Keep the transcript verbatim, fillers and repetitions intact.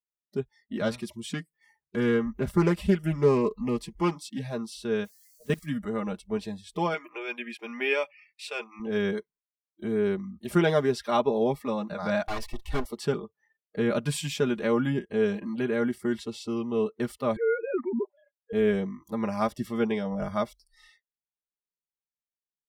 det i ja. Ejskils musik. Øh, jeg føler ikke helt, vi nåede, nåede til bunds i hans... Øh, det er ikke, fordi vi behøver noget til bunds i hans historie, men nødvendigvis, men mere sådan... Øh, øh, jeg føler ikke, at vi har skrabet overfladen af, Nej. hvad Ejskil kan fortælle. Øh, og det synes jeg er lidt ærgerlig, øh, en lidt ærgerlig følelse at sidde med efter, øh, når man har haft de forventninger, man har haft.